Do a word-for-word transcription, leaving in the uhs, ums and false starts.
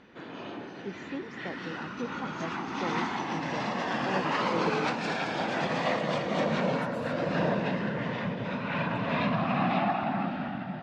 It seems that they are two fantastic goals in the early stages.